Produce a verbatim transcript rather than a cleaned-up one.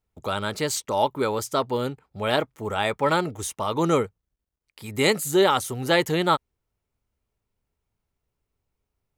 दुकानाचें stock वेवस्थापन म्हळ्यार पुरायपणान घुसपागोंदळ. कितेंच जंय आसूंक जाय थंय ना.